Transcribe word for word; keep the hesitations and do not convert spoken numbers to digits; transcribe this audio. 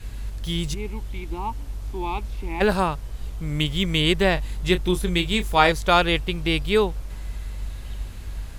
की जे रुट्टी दा सोआद शैल हा, मिगी मेद ऐ जे तुस मिगी पंज स्टार रेटिंग देगेओ।